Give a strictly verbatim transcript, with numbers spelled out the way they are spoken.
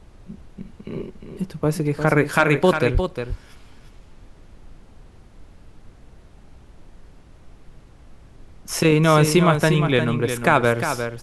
Esto parece que es Harry, Harry Potter. Harry Potter. Sí, no, sí, encima no, está en inglés el nombre. Scabbers.